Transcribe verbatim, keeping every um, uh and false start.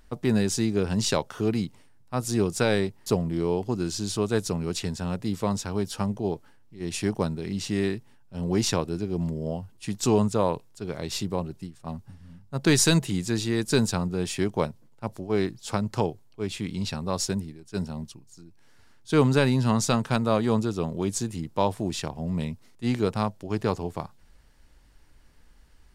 它变得是一个很小颗粒，它只有在肿瘤或者是说在肿瘤潜藏的地方才会穿过血管的一些很微小的这个膜去作用到这个癌细胞的地方。那对身体这些正常的血管它不会穿透，会去影响到身体的正常组织。所以我们在临床上看到用这种微脂体包覆小红莓，第一个它不会掉头发，